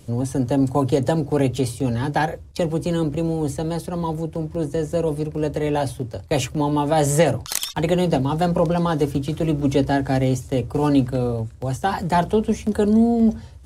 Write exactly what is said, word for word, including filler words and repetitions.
Nu suntem, cochetăm cu recesiunea, dar cel puțin în primul semestru am avut un plus de zero virgulă trei la sută, ca și cum am avea zero. Adică noi uităm, avem problema deficitului bugetar care este cronică cu asta, dar totuși încă nu